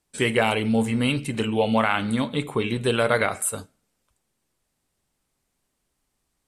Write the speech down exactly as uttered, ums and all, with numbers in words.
Spiegare i movimenti dell'uomo ragno e quelli della ragazza.